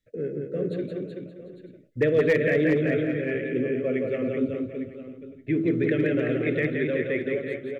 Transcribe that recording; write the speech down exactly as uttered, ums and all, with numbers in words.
uh, council. There was a time when, uh, you know, for example, you could become an architect without exams.